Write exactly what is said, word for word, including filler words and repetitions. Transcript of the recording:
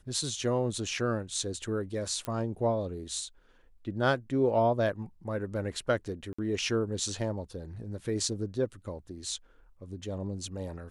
Missus Jones' assurance as to her guest's fine qualities did not do all that might have been expected to reassure Missus Hamilton in the face of the difficulties of the gentleman's manner.